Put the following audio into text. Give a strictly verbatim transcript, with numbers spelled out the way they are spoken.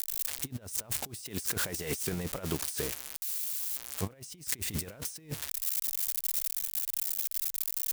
и доставку сельскохозяйственной продукции. В Российской Федерации